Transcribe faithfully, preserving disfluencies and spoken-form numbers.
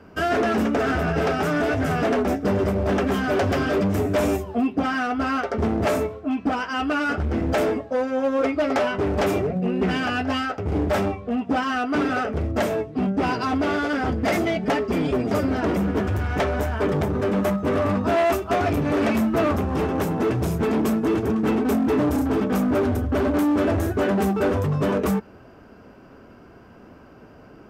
Mpama, mpama, oringola, nana, mpama, mpama, benekati ngola. Oh, oh, oh,